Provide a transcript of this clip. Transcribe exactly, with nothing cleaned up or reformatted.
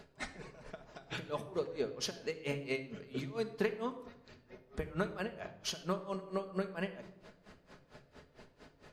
Te lo juro, tío. O sea, de, eh, eh, yo entreno, pero no hay manera. O sea, no, no, no hay manera.